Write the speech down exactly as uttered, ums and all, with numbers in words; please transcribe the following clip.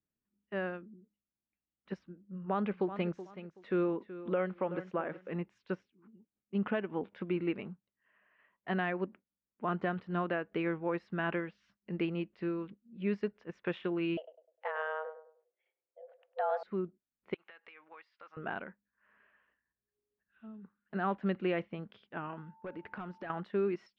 uh, just wonderful, wonderful things, things to, to learn from learn this life, from and it's just incredible to be living. And I would want them to know that their voice matters and they need to use it, especially um, those who think that their voice doesn't matter. Um, and ultimately, I think um, what it comes down to is